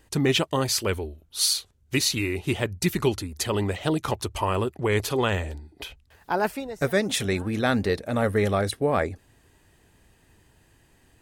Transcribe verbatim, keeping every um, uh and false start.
to measure ice levels. This year, he had difficulty telling the helicopter pilot where to land. Eventually, we landed and I realised why.